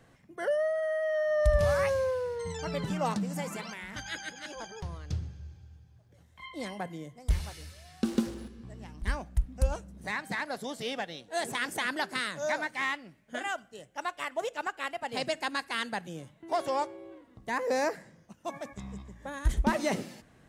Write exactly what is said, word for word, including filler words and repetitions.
มันเป็นที่หลอกถึงใส่เสียงหมานี่หดหอนนี่ยังบัดนี้นั่นยังบัดนี้นั่นยังเอ้าเออสามสามเราสูสีบัดนี้เออสามสามแล้วค่ะกรรมการเริ่มตีกรรมการบ่มีกรรมการได้บัดนี้ใครเป็นกรรมการบัดนี้โคศกจ้าเหรอป้าป้าใหญ่